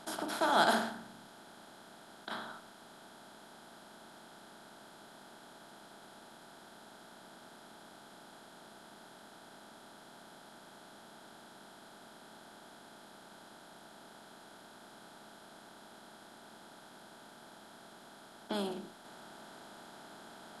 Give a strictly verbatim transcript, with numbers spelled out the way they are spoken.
Desculpa falar. Sim.